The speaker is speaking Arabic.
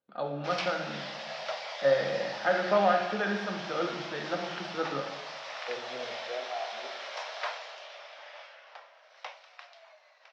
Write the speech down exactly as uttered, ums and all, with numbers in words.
او مثلا آه حاجه طلعت كده لسه مش لاقي مش لاقي لها القصه ده دلوقتي.